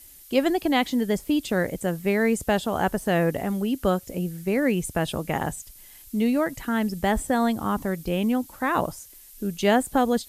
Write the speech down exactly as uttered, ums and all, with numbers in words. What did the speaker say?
Given the connection to this feature, it's a very special episode, and we booked a very special guest, New York Times bestselling author Daniel Kraus, who just published